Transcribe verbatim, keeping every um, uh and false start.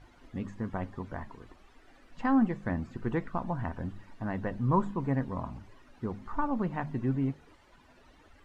makes their bike go backward. Challenge your friends to predict what will happen, and I bet most will get it wrong. You'll probably have to do the